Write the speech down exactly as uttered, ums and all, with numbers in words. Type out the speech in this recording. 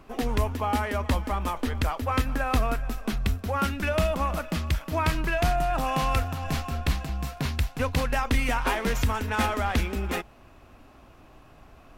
Europa, you come from Africa. One blood, one blood, one blood. You coulda be a Irishman or a English.